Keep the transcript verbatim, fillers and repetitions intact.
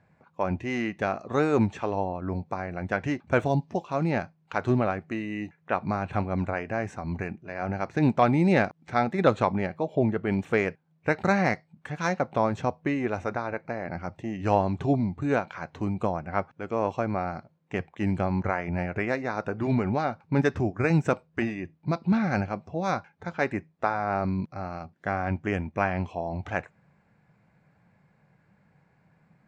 ก่อนที่จะเริ่มชะลอลงไปหลังจากที่แพลตฟอร์มพวกเขาเนี่ยขาดทุนมาหลายปีกลับมาทำกำไรได้สำเร็จแล้วนะครับซึ่งตอนนี้เนี่ยทาง TikTok Shop เนี่ยก็คงจะเป็นเฟสแรกๆคล้ายๆกับตอน Shopee Lazada แรกๆนะครับที่ยอมทุ่มเพื่อขาดทุนก่อนนะครับแล้วก็ค่อยมาเก็บกินกำไรในระยะยาวแต่ดูเหมือนว่ามันจะถูกเร่งสปีดมากๆนะครับเพราะว่าถ้าใครติดตามการเปลี่ยนแปลงของแพลต